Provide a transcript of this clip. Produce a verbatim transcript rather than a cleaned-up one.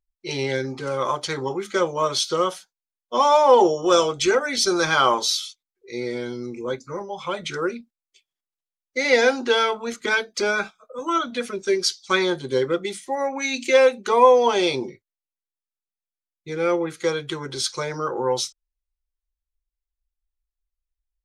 And uh, I'll tell you what, we've got a lot of stuff. Oh, well, Jerry's in the house. And like normal, hi, Jerry. And uh, we've got uh, a lot of different things planned today. But before we get going, you know, we've got to do a disclaimer or else